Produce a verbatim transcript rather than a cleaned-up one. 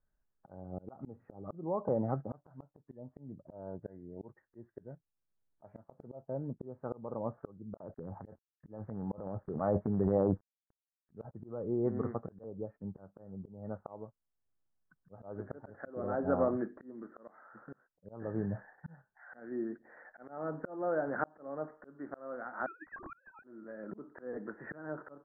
آه لا، مش على ارض الواقع يعني. هبدا هفتح مكتب فريلانسنج، يبقى زي ورك سبيس كده، عشان خاطر بقى فاهم ابتدي اشتغل بره مصر، واجيب بقى حاجات فريلانسنج من بره مصر، معايا التيم بتاعي. الواحد يبتدي بقى ايه يكبر امم. الفتره الجايه دي، عشان انت فاهم الدنيا هنا صعبه، الواحد عايز يفتح فكرتك حاجات حلوة، أنا كتيره. عايز أبقى اه، من التيم بصراحة. يلا بينا. حبيبي. أنا إن شاء الله يعني، حتى لو أنا في طبي فأنا عارف ال- الكود تراك، بس اشمعنى اخترت